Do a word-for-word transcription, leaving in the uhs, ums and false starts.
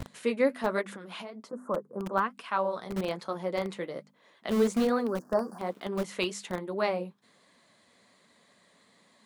A figure covered from head to foot in black cowl and mantle had entered it, and was kneeling with bent head and with face turned away.